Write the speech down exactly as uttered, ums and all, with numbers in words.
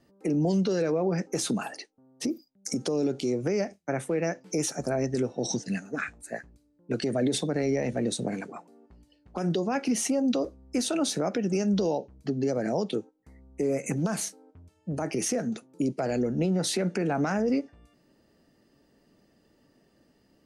el mundo de la guagua es, es su madre, ¿sí? Y todo lo que vea para afuera es a través de los ojos de la mamá. O sea, lo que es valioso para ella es valioso para la guagua. Cuando va creciendo, eso no se va perdiendo de un día para otro. Eh, es más, va creciendo. Y para los niños siempre la madre